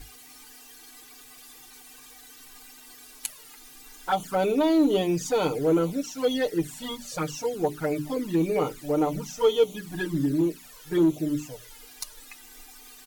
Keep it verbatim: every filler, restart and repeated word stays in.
Afanan yensa wana huso ye efi saso wakankom yenu a wana huso ye bibre mienu benkum so